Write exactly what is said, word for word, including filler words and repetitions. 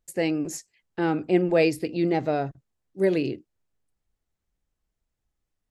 things um, in ways that you never really